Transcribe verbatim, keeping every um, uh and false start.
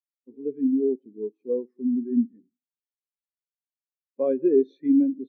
of living water will flow from within him. By this he meant the